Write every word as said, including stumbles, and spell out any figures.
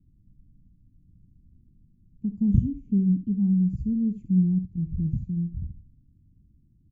покажи фильм иван васильевич меняет профессию